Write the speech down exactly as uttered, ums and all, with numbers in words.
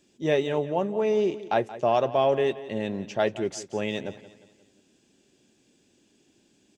Yeah, you know, one way I've thought about it and tried to explain it in the